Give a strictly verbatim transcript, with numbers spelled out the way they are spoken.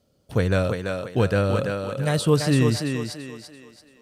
毁了毁了我的我的应该说是